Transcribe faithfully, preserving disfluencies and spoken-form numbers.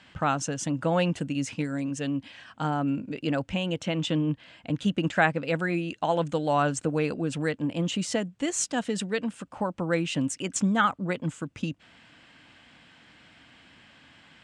process and going to these hearings and, um, you know, paying attention and keeping track of every all of the laws the way it was written. And she said, this stuff is written for corporations. It's not written for people.